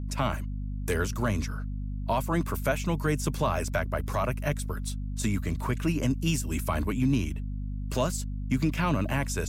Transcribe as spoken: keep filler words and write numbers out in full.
time, there's Grainger, offering professional-grade supplies backed by product experts so you can quickly and easily find what you need. Plus, you can count on access